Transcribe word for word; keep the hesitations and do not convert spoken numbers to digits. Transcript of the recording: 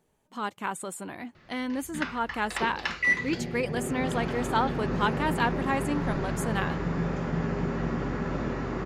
podcast listener, and this is a podcast ad. Reach great listeners like yourself with podcast advertising from Libsyn Ad.